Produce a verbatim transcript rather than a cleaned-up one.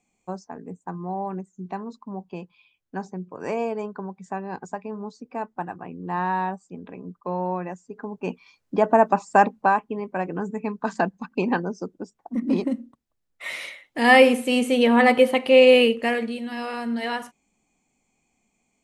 al desamor, necesitamos como que nos empoderen, como que salga, saquen música para bailar, sin rencor, así como que ya para pasar página y para que nos dejen pasar página a nosotros también. Ay, sí, sí, ojalá que saque Karol G nueva- nuevas